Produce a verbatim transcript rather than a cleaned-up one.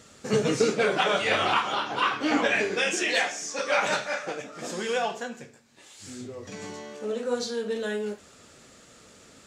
Yeah. That's it. Yes. It's really authentic. I'm gonna go as a bit like